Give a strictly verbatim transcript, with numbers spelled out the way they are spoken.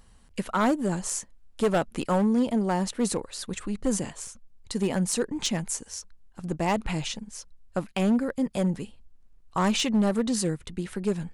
If I thus give up the only and last resource which we possess to the uncertain chances of the bad passions, of anger and envy, I should never deserve to be forgiven.